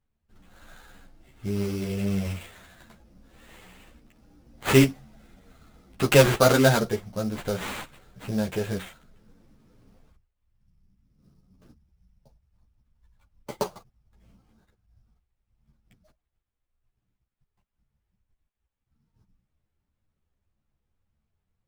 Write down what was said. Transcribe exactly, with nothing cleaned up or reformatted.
Y... Sí. ¿Tú qué haces para relajarte cuando estás sin nada que hacer?